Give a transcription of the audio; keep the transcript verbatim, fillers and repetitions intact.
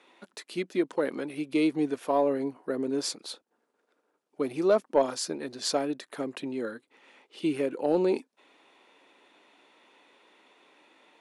To keep the appointment, he gave me the following reminiscence. When he left Boston and decided to come to New York, he had only